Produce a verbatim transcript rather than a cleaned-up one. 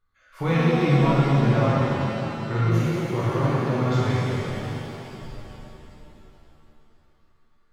Fue el último álbum de la banda, producido por Robert Thomas Baker.